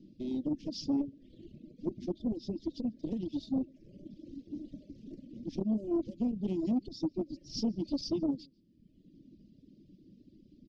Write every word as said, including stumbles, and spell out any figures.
Et donc là, c'est, je trouve cette question très difficile. Je me regarde bien que c'est très difficile.